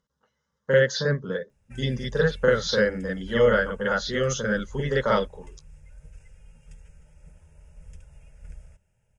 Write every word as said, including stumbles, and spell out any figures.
Per exemple, vint-i-tres per cent de millora en operacions en el full de càlcul.